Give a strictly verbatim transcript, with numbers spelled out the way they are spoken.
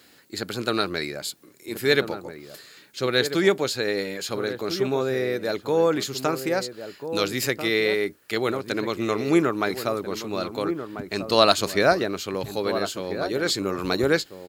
y se presentan unas medidas. Incidiré poco. Sobre el estudio, pues eh, sobre el consumo de, de alcohol y sustancias, nos dice que, que bueno, tenemos muy normalizado el consumo de alcohol en toda la sociedad, ya no solo jóvenes o mayores, sino los mayores.